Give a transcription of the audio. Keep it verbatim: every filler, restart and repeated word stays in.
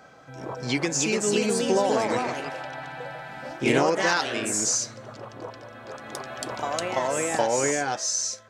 You can see, you can the, see leaves the leaves blowing. blowing. You, you know, know what that means? means. Oh yes. Oh yes.